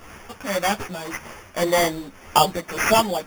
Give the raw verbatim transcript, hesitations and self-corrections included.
Okay, that's nice. And then I'll get to some like